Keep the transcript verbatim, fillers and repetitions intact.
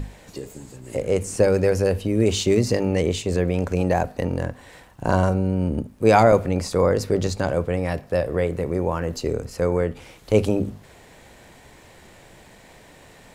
It's so there's a few issues, and the issues are being cleaned up, and uh, um, we are opening stores. We're just not opening at the rate that we wanted to. So we're taking